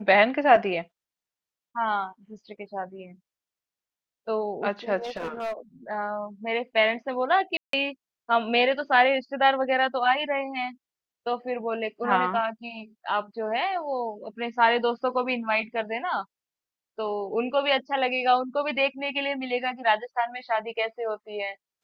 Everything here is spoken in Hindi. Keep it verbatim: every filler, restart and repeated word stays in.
बहन की शादी है? हाँ, सिस्टर की शादी है। तो अच्छा उसके लिए अच्छा। फिर अ, मेरे पेरेंट्स ने बोला कि हम मेरे तो सारे रिश्तेदार वगैरह तो आ ही रहे हैं। तो फिर बोले, उन्होंने हाँ। कहा कि आप जो है वो अपने सारे दोस्तों को भी इनवाइट कर देना। तो उनको भी अच्छा लगेगा, उनको भी देखने के लिए मिलेगा कि राजस्थान में शादी कैसे होती है।